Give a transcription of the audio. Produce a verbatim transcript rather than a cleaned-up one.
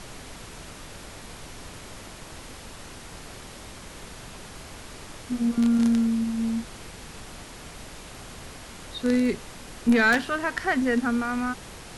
嗯，所以女儿说她看见她妈妈